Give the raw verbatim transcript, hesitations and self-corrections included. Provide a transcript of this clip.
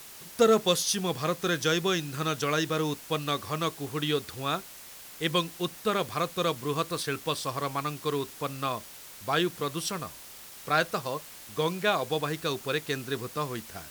उत्तर पश्चिम भारत में जैव इंधन जलाइबार उत्पन्न घन कुहुड़ी और धुआं एवं उत्तर भारतर बृहत शिल्प सहर मानकर उत्पन्न वायु प्रदूषण प्रायतः गंगा अववाहिका उपरे केन्द्रीभूत होइथा।